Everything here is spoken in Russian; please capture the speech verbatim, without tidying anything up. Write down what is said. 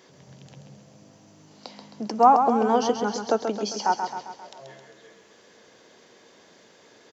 два умножить на сто пятьдесят